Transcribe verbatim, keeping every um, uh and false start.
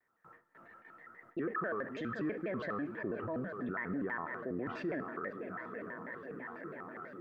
也可直接变成普通蓝牙无线耳。